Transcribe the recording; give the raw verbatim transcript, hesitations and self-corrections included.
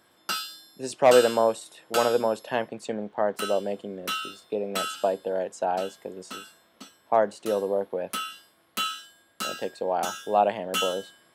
This is probably the most, one of the most time-consuming parts about making this, is getting that spike the right size, because this is hard steel to work with. It takes a while. A lot of hammer blows.